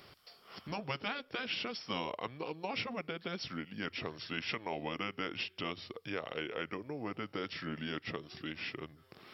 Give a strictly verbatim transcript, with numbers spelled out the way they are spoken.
No, but that that's just a, I'm not, I'm not sure whether that's really a translation or whether that's just, yeah, I, I don't know whether that's really a translation.